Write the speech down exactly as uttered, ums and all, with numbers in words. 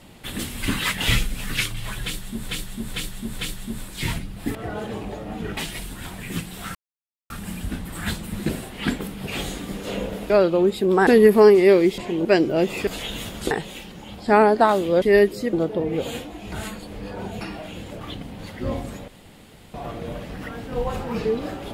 要的东西卖，这地方也有一些日本的选买，加拿大鹅这些基本的都有。